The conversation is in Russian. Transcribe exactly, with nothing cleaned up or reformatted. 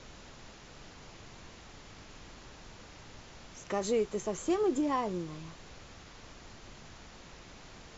скажи ты совсем идеальная